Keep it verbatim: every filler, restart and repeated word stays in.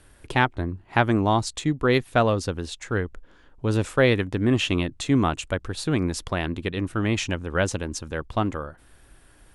The captain, having lost two brave fellows of his troop, was afraid of diminishing it too much by pursuing this plan to get information of the residence of their plunderer.